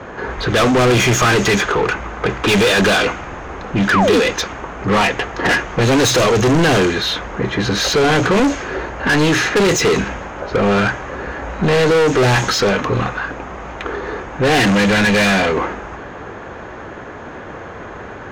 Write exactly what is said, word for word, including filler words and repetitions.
So don't worry if you find it difficult, but give it a go. You can do it. Right, we're going to start with the nose, which is a circle, and you fill it in. So a little black circle like that. Then we're going to go